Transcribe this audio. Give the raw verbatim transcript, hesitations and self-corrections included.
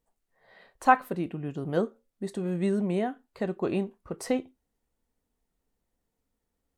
Tak fordi du lyttede med. Hvis du vil vide mere, kan du gå ind på t